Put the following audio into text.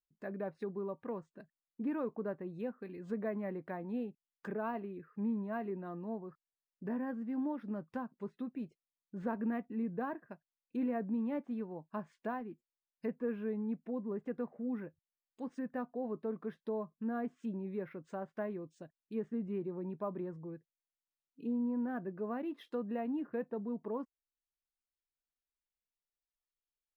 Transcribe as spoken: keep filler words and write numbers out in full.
Тогда все было просто. Герои куда-то ехали, загоняли коней, крали их, меняли на новых. Да разве можно так поступить? Загнать Лидарха или обменять его, оставить? Это же не подлость, это хуже. После такого только что на осине вешаться остается, если дерево не побрезгует. И не надо говорить, что для них это был просто